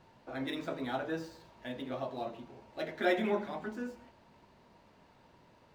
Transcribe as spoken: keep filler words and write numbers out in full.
I'm getting something out of this, and I think it'll help a lot of people. Like, could I do more conferences?